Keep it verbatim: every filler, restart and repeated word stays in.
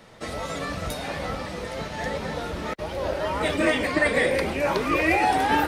Entregue, entregue.